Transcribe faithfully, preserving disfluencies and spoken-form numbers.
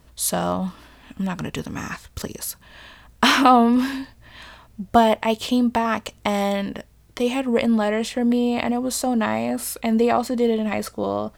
So I'm not going to do the math, please. Um, but I came back and they had written letters for me, and it was so nice. And they also did it in high school.